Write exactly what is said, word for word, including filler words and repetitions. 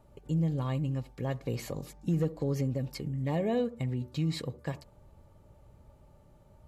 the inner lining of blood vessels, either causing them to narrow and reduce or cut.